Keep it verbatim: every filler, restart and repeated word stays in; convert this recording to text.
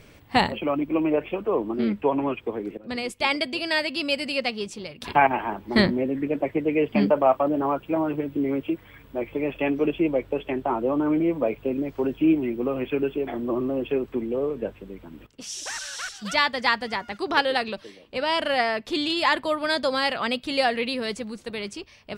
হ্যাঁ আসলে অনেক কিলো মেয়ে যাচ্ছিল তো মানে একটু অন্যমনস্ক হয়ে গেছে, মানে স্ট্যান্ডের দিকে না দেখি মেয়েদের দিকে তাকিয়েছিল আর কি। হ্যাঁ হ্যাঁ মানে মেয়েদের দিকে তাকিয়ে থেকে স্ট্যান্ডটা বা পাশে নামাচ্ছিলাম, আমি ফের নেমেছি, বাইকটাকে স্ট্যান্ড করেছি, বাইকটা স্ট্যান্ডটা আদেও নামিনি, বাইকটা নিয়ে পড়েছি, মেয়েগুলো হেসে উঠেছে, বন্ধু বান্ধব এসে তুললো, যাচ্ছে এখান থেকে। যাতা যাতা যাতা খুব ভালো লাগলো। এবার খিল্লি আর করবো না তোমার, অনেক খিল্লি অলরেডি হয়েছে বুঝতে পেরেছি।